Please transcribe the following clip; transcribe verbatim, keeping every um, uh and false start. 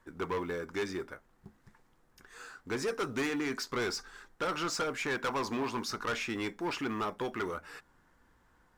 добавляет газета. Газета Daily Express также сообщает о возможном сокращении пошлин на топливо